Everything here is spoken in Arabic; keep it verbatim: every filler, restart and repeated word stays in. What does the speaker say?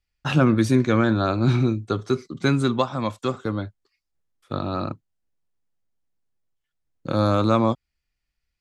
احلى من البيسين كمان. انت بتط- بتنزل بحر مفتوح كمان. ف آه لا، ما